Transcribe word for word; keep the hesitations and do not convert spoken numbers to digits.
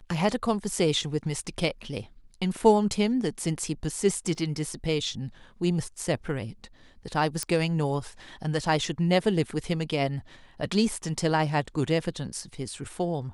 I had a conversation with Mister Keckley, informed him that since he persisted in dissipation, we must separate, that I was going north, and that I should never live with him again, at least until I had good evidence of his reform.